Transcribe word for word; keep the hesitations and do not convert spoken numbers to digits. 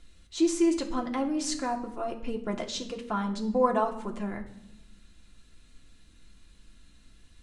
She seized upon every scrap of white paper that she could find and bore it off with her.